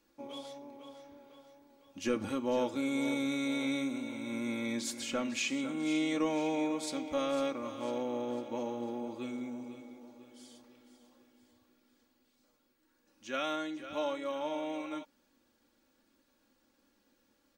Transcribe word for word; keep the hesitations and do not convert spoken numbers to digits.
جبهه باقی است شمشیر و سپرها باقی است. جنگ پایان